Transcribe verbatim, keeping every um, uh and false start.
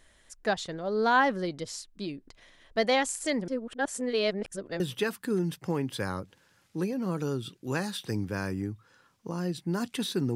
discussion or lively dispute, but their sentiment. As Jeff Koons points out, Leonardo's lasting value lies not just in the